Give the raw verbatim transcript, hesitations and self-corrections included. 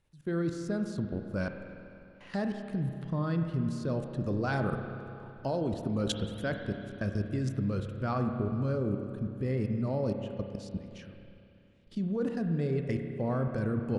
It's very sensible that, had he confined himself to the latter, always the most effective as it is the most valuable mode of conveying knowledge of this nature, he would have made a far better book.